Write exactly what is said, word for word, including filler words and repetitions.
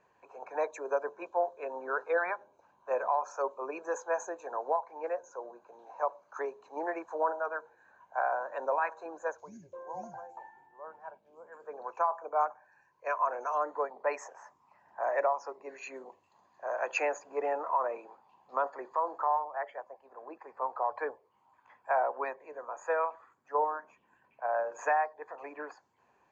It can connect you with other people in your area that also believe this message and are walking in it, so we can help create community for one another. Uh, and the life teams, that's where you do the role play, you learn how to do everything that we're talking about on an ongoing basis. Uh, it also gives you uh, a chance to get in on a monthly phone call, actually I think even a weekly phone call too, uh, with either myself, George, uh, Zach, different leaders